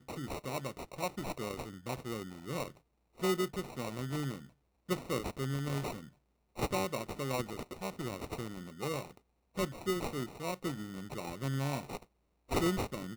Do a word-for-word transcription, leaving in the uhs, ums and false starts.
two Starbucks coffee stores in Buffalo, New York, voted to form a union, the first in the nation. Starbucks, the largest coffee house chain in the world, had fiercely fought the union job and lost. Since then,